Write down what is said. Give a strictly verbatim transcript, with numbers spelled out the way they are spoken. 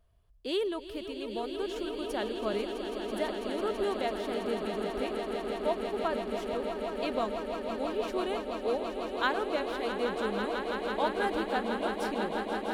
এই লক্ষ্যে তিনি বন্দর শুল্ক চালু করেন, যা ইউরোপীয় ব্যবসায়ীদের বিরুদ্ধে পক্ষপাতদুষ্ট এবং মহীশূরের ও আরব ব্যবসায়ীদের জন্য অগ্রাধিকারমূলক ছিল।